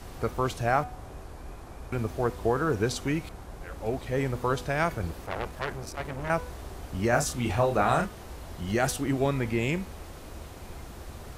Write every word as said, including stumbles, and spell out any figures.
the first half in the fourth quarter. This week, they're okay in the first half and fell apart in the second half. Yes, we held on. Yes, we won the game.